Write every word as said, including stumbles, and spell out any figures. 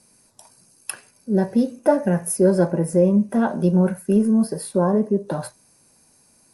La Pitta graziosa presenta dimorfismo sessuale piuttosto